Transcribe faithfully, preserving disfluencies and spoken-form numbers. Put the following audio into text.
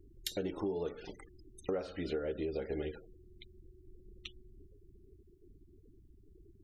any cool like recipes or ideas I can make.